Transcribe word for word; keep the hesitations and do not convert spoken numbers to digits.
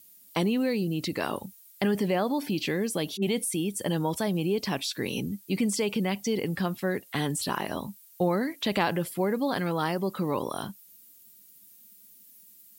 anywhere you need to go. And with available features like heated seats and a multimedia touchscreen, you can stay connected in comfort and style. Or check out an affordable and reliable Corolla.